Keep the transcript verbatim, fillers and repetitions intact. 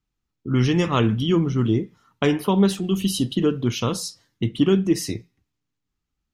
Le général Guillaume Gelée a une formation d'officier pilote de chasse et pilote d'essai.